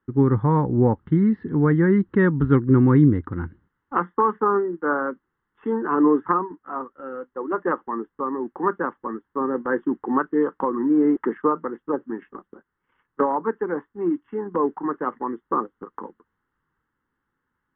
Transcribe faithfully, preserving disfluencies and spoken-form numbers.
غورها واقعی است و یا ای که بزرگنمایی میکنن؟ اساساً در چین هنوز هم دولت افغانستان و حکومت افغانستان باعث حکومت قانونی کشور به رسمیت میشناسد. روابط رسمی چین با حکومت افغانستان است در کابل.